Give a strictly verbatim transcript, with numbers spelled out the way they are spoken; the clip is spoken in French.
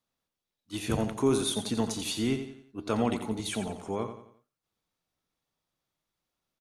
Différentes causes sont identifiées, notamment les conditions d'emploi.